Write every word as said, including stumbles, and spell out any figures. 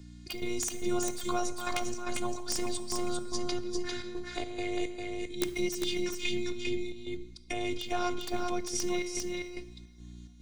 Que violentos quase quase mas não como seres humanos, entendeu? É, é, e esse tipo de, de, é, de hábito pode ser